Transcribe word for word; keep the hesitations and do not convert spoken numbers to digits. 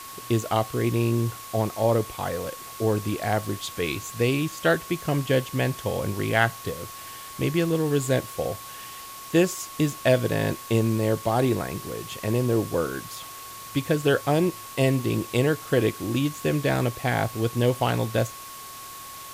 is operating on autopilot or the average space, they start to become judgmental and reactive, maybe a little resentful. This is evident in their body language and in their words, because their unending inner critic leads them down a path with no final destination.